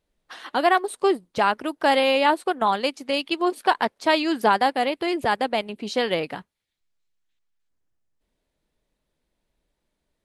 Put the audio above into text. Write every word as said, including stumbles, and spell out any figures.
अगर हम उसको जागरूक करें या उसको नॉलेज दें कि वो उसका अच्छा यूज ज्यादा करे तो ये ज्यादा बेनिफिशियल रहेगा।